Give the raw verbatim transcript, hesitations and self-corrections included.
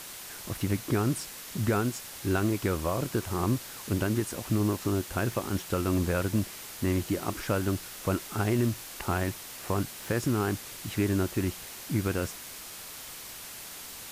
auf die wir ganz, ganz lange gewartet haben. Und dann wird es auch nur noch so eine Teilveranstaltung werden, nämlich die Abschaltung von einem Teil von Fessenheim. Ich rede natürlich über das